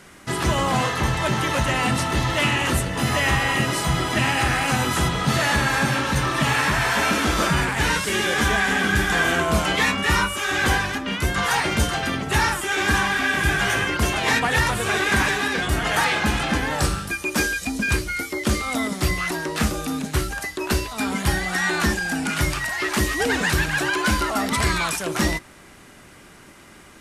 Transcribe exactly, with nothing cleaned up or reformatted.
myself home.